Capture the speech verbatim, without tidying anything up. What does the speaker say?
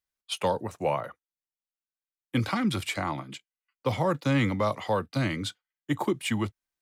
Start with why. In times of challenge, the hard thing about hard things equips you with